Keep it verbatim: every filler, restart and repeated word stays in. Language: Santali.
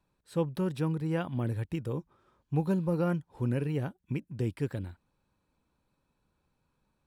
ᱥᱚᱯᱷᱫᱚᱨᱡᱚᱝ ᱨᱮᱭᱟᱜ ᱢᱟᱲᱜᱷᱟᱹᱴᱤ ᱫᱚ ᱢᱩᱜᱷᱚᱞ ᱵᱟᱜᱟᱱ ᱦᱩᱱᱟᱹᱨ ᱨᱮᱭᱟᱜ ᱢᱤᱫ ᱫᱟᱹᱭᱠᱟᱹ ᱠᱟᱱᱟ ᱾